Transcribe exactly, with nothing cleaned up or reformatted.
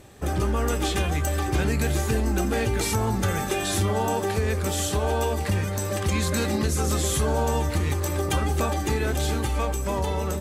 Any good thing to make us all merry. Soul cake, a soul cake. These good misses are soul cake. One for Peter, two for Paul.